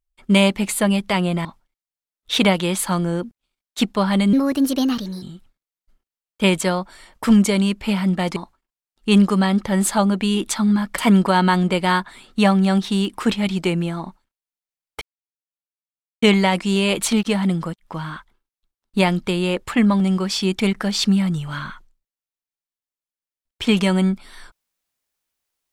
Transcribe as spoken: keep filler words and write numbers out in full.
내 백성의 땅에 나 희락의 성읍 기뻐하는 모든 집의 날이니 대저 궁전이 패한 바도 인구 많던 성읍이 적막 산과 망대가 영영히 구렬이 되며 들나귀에 즐겨하는 곳과 양떼에 풀 먹는 곳이 될 것이며니와 필경은